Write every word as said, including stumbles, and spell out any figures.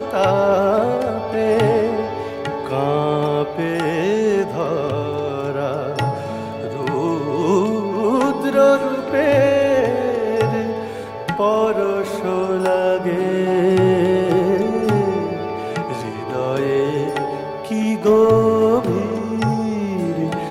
তাপে কাঁপে ধরা রুদ্র রূপের পরশ লাগে হৃদয়ে কি গভীর